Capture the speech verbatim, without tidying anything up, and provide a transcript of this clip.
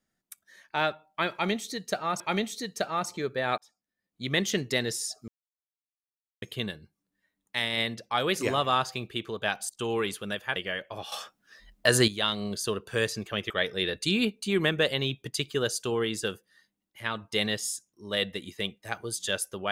Uh, I, I'm interested to ask. I'm interested to ask you about. You mentioned Dennis McKinnon, and I always yeah. love asking people about stories when they've had to go. Oh, as a young sort of person coming through, great leader. Do you do you remember any particular stories of how Dennis led that you think that was just the way